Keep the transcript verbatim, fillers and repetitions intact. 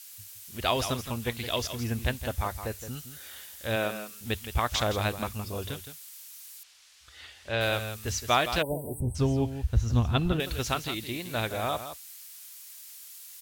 mit Ausnahme von wirklich ausgewiesenen Pendlerparkplätzen, äh, mit Parkscheibe halt machen sollte. Äh, des Weiteren ist es so, dass es noch andere interessante Ideen da gab.